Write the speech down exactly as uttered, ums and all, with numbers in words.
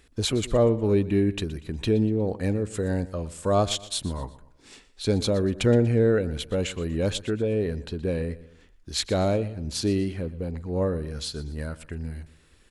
This was probably due to the continual interference of frost smoke. Since our return here, and especially yesterday and today, the sky and sea have been glorious in the afternoon.